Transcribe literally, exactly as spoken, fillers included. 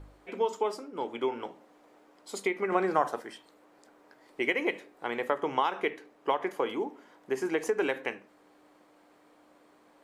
rightmost person? No, we don't know. So statement one is not sufficient. You're getting it? I mean, if I have to mark it, plot it for you, this is, let's say, the left hand.